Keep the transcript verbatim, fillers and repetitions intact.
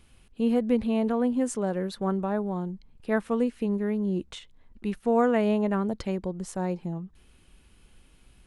He had been handling his letters one by one, carefully fingering each, before laying it on the table beside him.